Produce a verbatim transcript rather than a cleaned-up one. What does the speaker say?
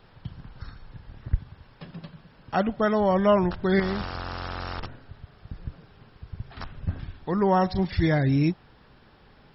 A dúpẹ́ lọ́wọ́ Ọlọ́run pé Olúwa tún fi àyè